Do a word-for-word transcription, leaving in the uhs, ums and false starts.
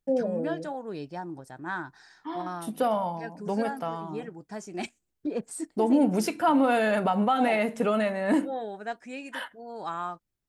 오, 경멸적으로 얘기하는 거잖아. 와, 진짜 대학 교수님들은 이해를 너무했다. 못 하시네. 예술의 너무 세계. 무식함을 어, 만반에 드러내는. 어, 나 그 얘기 듣고, 아,